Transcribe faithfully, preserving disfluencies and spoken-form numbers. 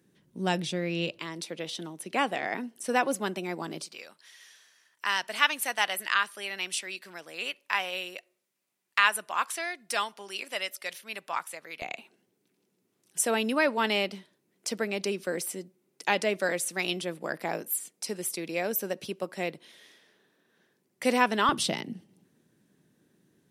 luxury and traditional together. So that was one thing I wanted to do. Uh, but having said that, as an athlete, and I'm sure you can relate, I, as a boxer, don't believe that it's good for me to box every day. So I knew I wanted to bring a diverse, a diverse range of workouts to the studio so that people could, could have an option.